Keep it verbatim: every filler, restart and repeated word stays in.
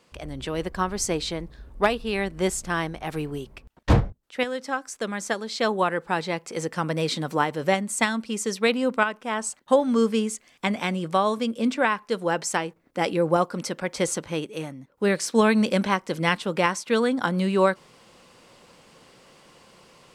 and enjoy the conversation right here this time every week. Trailer Talks, the Marcellus Shale Water Project, is a combination of live events, sound pieces, radio broadcasts, home movies, and an evolving interactive website that you're welcome to participate in. We're exploring the impact of natural gas drilling on New York